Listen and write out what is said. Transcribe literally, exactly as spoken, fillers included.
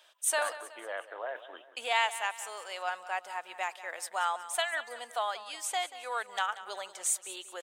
So, back with you after last week. Yes, absolutely. Well, I'm glad to have you back here as well. Senator Blumenthal, you said you're not willing to speak with